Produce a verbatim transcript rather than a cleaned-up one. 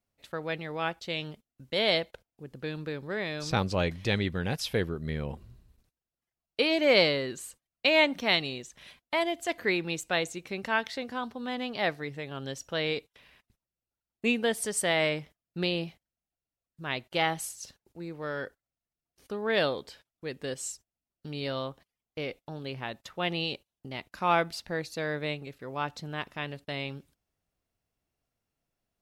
for when you're watching Bip with the Boom Boom Room. Sounds like Demi Burnett's favorite meal. It is. And Kenny's. And it's a creamy, spicy concoction complementing everything on this plate. Needless to say, me, my guests, we were thrilled with this meal. It only had twenty net carbs per serving, if you're watching that kind of thing.